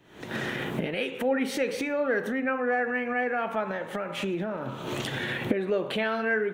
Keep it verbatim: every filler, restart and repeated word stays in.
And eight forty-six, see those are three numbers I rang right off on that front sheet, huh? Here's a little calendar.